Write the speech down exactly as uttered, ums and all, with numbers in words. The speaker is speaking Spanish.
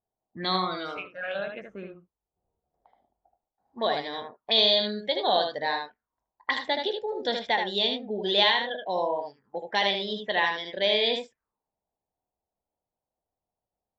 No, no. Sí, la verdad que sí. Bueno, em, tengo otra. ¿Hasta qué punto está bien googlear o buscar en Instagram, en redes,